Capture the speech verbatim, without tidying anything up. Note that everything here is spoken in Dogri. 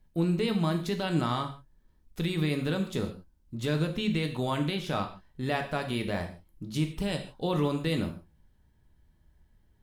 उं'दे मंच दा नांऽ त्रिवेंद्रम च जगती दे गुआंढै शा लैता गेदा ऐ जित्थै ओह् रौंह्‌दे न।